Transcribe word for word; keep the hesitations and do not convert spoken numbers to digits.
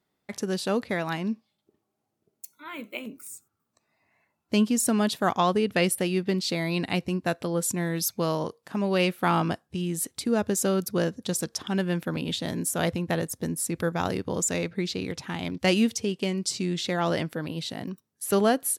Back to the show, Caroline. Hi, thanks. Thank you so much for all the advice that you've been sharing. I think that the listeners will come away from these two episodes with just a ton of information. So I think that it's been super valuable. So I appreciate your time that you've taken to share all the information. So let's